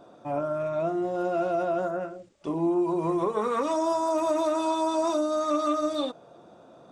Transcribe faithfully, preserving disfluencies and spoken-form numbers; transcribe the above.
तू